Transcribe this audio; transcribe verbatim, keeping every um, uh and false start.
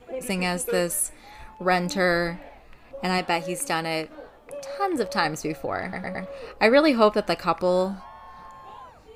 Using as this renter, and I bet he's done it tons of times before. I really hope that the couple